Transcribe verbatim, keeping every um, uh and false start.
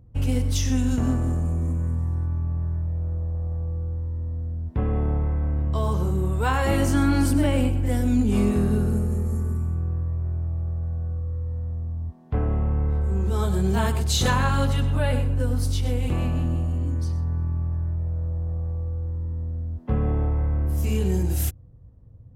Get true. All horizons make them new. Running like a child, you break those chains. Feeling the